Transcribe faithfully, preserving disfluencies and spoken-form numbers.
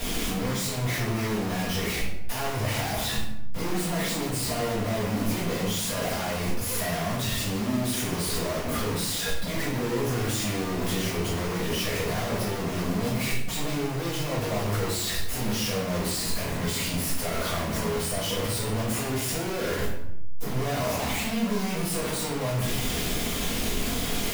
More social media magic out of the hat. It was actually inspired by the image that I found to use for this blog post. You can go over to Digital Doorway to check it out. There will be a link to the original blog post in the show notes at nursekeith.com forward slash episode one forty-four. Well, can you believe it's episode one?